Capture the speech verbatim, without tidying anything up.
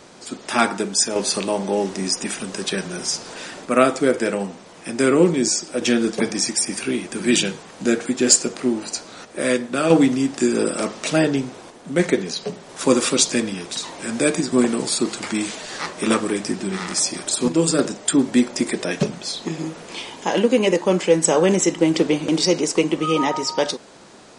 to tag themselves along all these different agendas. Bharat, we have their own. And their own is Agenda twenty sixty-three, the vision that we just approved. And now we need a, a planning mechanism for the first ten years. And that is going also to be elaborated during this year. So those are the two big ticket items. Mm-hmm. Uh, looking at the conference, uh, when is it going to be? And you said it's going to be here in Addis Ababa.